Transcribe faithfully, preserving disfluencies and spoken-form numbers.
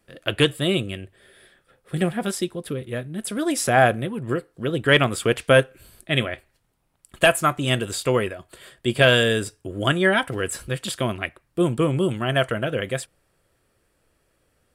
a good thing, and we don't have a sequel to it yet, and it's really sad, and it would work really great on the Switch. But anyway, that's not the end of the story, though, because one year afterwards, they're just going like boom, boom, boom, right after another, I guess.